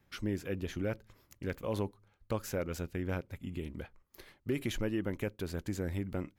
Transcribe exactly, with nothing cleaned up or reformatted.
Méz Egyesület, illetve azok tagszervezetei vehetnek igénybe. Békés megyében kétezer-tizenhétben